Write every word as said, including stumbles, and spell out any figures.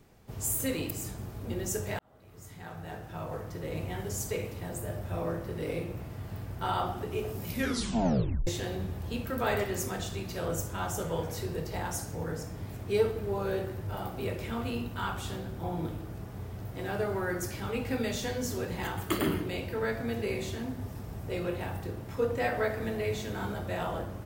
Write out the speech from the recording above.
Cities, municipalities have that power today, and the state has that power today. Um, his vision, he provided as much detail as possible to the task force. It would uh, be a county option only. In other words, county commissions would have to make a recommendation. They would have to put that recommendation on the ballot.